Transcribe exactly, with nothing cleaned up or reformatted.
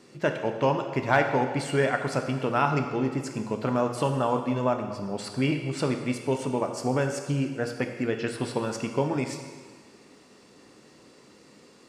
Čítať o tom, keď Hajko opisuje, ako sa týmto náhlym politickým kotrmelcom naordinovaným z Moskvy museli prispôsobovať slovenskí, respektíve československí komunisti.